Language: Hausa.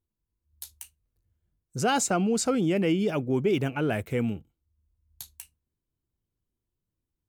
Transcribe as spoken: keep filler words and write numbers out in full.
Za a samu sauyin yanayi a gobe idan Allah ya kai mu.